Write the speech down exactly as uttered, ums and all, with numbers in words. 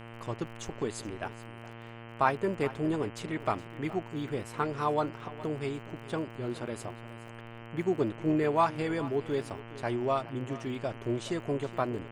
거듭 촉구했습니다. 바이든 대통령은 칠 일 밤 미국 의회 상하원 합동회의 국정연설에서 미국은 국내와 해외 모두에서 자유와 민주주의가 동시에 공격받는